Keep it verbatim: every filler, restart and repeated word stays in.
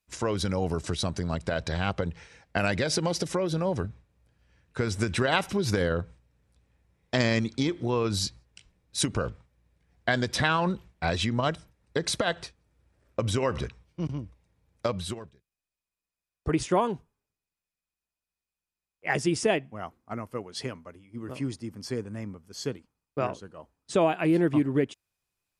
frozen over for something like that to happen. And I guess it must have frozen over because the draft was there and it was superb. And the town, as you might expect, absorbed it. Mm-hmm. Absorbed it. Pretty strong. As he said. Well, I don't know if it was him, but he, he refused well, to even say the name of the city well, years ago. So I, I interviewed oh. Rich